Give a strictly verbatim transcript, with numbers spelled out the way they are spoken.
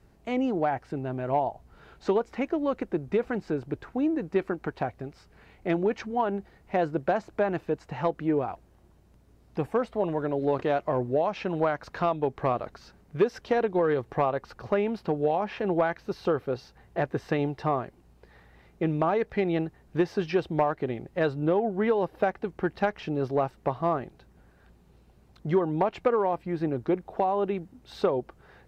any wax in them at all. So let's take a look at the differences between the different protectants and which one has the best benefits to help you out. The first one we're going to look at are wash and wax combo products. This category of products claims to wash and wax the surface at the same time. In my opinion, this is just marketing, as no real effective protection is left behind. You are much better off using a good quality soap